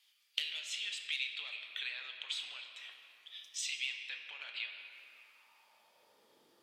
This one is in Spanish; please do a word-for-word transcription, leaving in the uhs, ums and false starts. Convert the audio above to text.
El vacío espiritual creado por su muerte, si bien temporario,